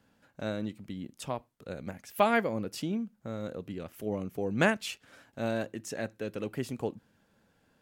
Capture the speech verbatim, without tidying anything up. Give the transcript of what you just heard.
and you can be top uh, max five on a team. Uh, it'll be a four on four match. Uh, it's at the, the location called